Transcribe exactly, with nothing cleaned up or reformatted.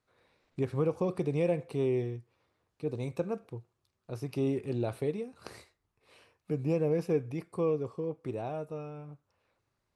Y los primeros juegos que tenía eran que, que no tenía internet, pues. Así que en la feria vendían a veces discos de juegos piratas.